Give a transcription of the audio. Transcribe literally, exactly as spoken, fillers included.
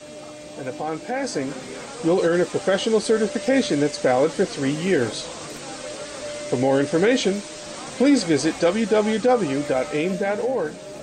And upon passing, you'll earn a professional certification that's valid for three years. For more information, please visit w w w dot aim dot org